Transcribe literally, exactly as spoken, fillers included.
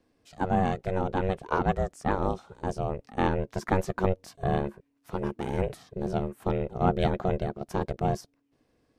Aber genau damit arbeitet es ja auch. Also ähm, das Ganze kommt äh, von einer Band, also von Rohr Bianco und die Abbracate Boys.